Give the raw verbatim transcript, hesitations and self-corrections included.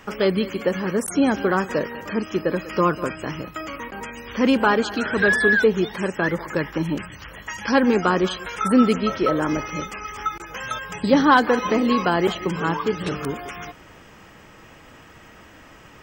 कैदी की तरह रस्सियां तुड़ाकर थर की तरफ दौड़ पड़ता है। थरी बारिश की खबर सुनते ही थर का रुख करते हैं। थर में बारिश जिंदगी की अलामत है। यहाँ अगर पहली बारिश कुम्हार के घर हो